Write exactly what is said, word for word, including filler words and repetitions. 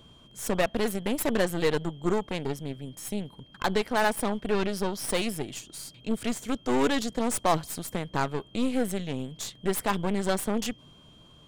Sob a presidência brasileira do Grupo em dois mil e vinte e cinco, a declaração priorizou seis eixos: infraestrutura de transporte sustentável e resiliente, descarbonização de